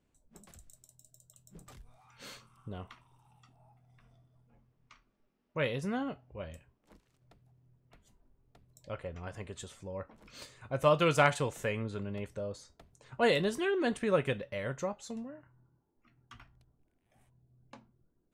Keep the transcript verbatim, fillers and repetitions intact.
No. Wait, isn't that? Wait. Okay, no, I think it's just floor. I thought there was actual things underneath those. Wait, and isn't there meant to be like an airdrop somewhere?